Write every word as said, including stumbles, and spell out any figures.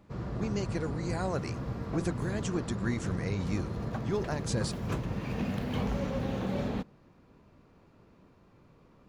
We make it a reality. With a graduate degree from A U, you'll access